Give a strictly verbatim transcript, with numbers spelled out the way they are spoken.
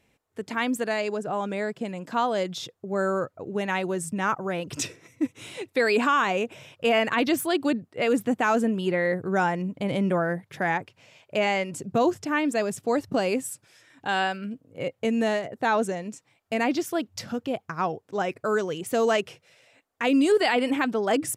the times that I was All-American in college were when I was not ranked very high. And I just like would, it was the thousand meter run in indoor track. And both times I was fourth place um, in the thousand. And I just like took it out like early. So like I knew that I didn't have the leg